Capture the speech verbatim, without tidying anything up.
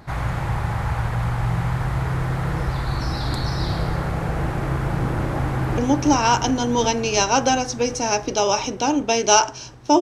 المطلع أن المغنية غادرت بيتها في ضواحي الدار البيضاء